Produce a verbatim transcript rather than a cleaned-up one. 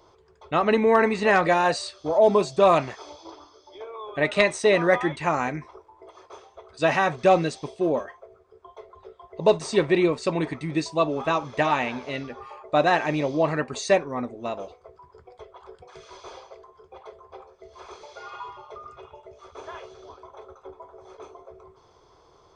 Not many more enemies now, guys. We're almost done. And I can't say in record time, because I have done this before. I'd love to see a video of someone who could do this level without dying, and by that I mean a one hundred percent run of the level.